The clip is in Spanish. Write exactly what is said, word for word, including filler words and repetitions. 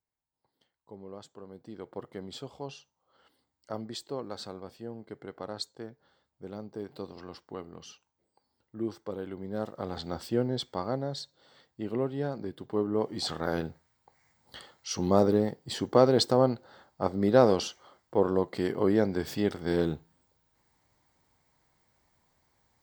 como lo has prometido, porque mis ojos han visto la salvación que preparaste delante de todos los pueblos, luz para iluminar a las naciones paganas y gloria de tu pueblo Israel. Su madre y su padre estaban admirados por lo que oían decir de él.